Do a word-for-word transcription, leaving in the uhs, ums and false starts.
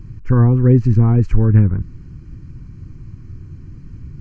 Charles raised his eyes toward heaven.